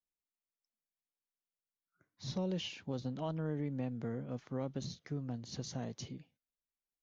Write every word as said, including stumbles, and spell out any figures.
Solish was an honorary member of Robert Schumann Society.